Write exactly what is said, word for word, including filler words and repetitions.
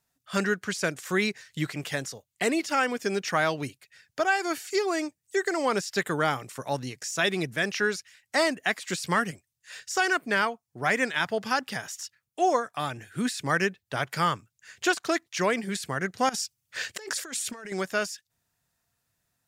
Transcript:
hundred percent free. You can cancel anytime within the trial week. But I have a feeling you're going to want to stick around for all the exciting adventures and extra smarting. Sign up now, right in Apple Podcasts, or on who smarted dot com. Just click Join Who Smarted Plus. Thanks for smarting with us.